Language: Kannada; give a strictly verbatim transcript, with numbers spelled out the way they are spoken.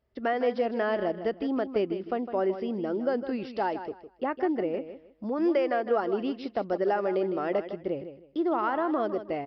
ಮ್ಯಾನೇಜರ್ನ ರದ್ದತಿ ಮತ್ತೆ ರೀಫಂಡ್ ಪಾಲಿಸಿ ನಂಗಂತೂ ಇಷ್ಟ ಆಯ್ತು. ಯಾಕಂದ್ರೆ ಮುಂದೇನಾದ್ರೂ ಅನಿರೀಕ್ಷಿತ ಬದಲಾವಣೆ ಮಾಡಕ್ಕಿದ್ರೆ ಇದು ಆರಾಮಾಗುತ್ತೆ.